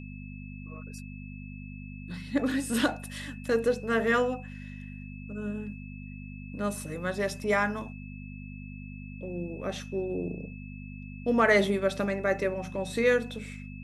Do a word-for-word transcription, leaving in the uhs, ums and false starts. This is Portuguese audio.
Exato, tantas na relva. Ah, não sei, mas este ano o- acho que o, o Marés Vivas também vai ter bons concertos.